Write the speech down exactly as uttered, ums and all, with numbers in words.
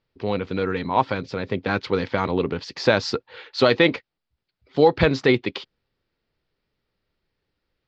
point of the Notre Dame offense. And I think that's where they found a little bit of success. So I think for Penn State, the key